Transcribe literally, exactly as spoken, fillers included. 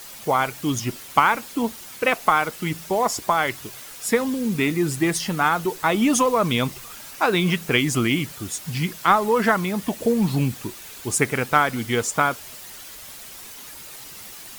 quartos de parto, pré-parto e pós-parto, sendo um deles destinado a isolamento, além de três leitos de alojamento conjunto. O secretário de Estado